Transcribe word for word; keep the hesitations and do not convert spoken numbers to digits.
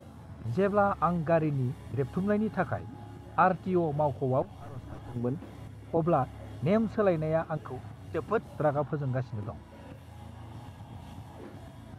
जेब्ला आं गारिनि रेबथुमनायनि थाखाय आर टि अ मावख'आव आर'ज गाबदोंमोन अब्ला नेम सोलायनाया आंखौ जोबोद रागा फोजोंगासिनो दं।